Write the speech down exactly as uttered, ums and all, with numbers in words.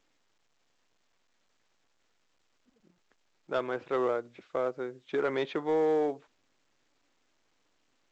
Dá mais trabalho, de fato. Geralmente eu vou